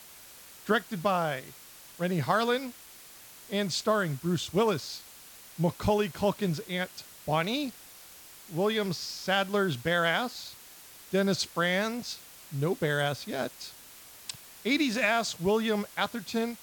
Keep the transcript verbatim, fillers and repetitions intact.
Directed by Renny Harlin and starring Bruce Willis, Macaulay Culkin's Aunt Bonnie, William Sadler's bare ass, Dennis Franz, no bare ass yet, eighties ass William Atherton,